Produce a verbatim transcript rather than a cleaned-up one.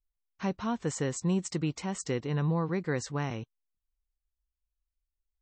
hypothesis needs to be tested in a more rigorous way.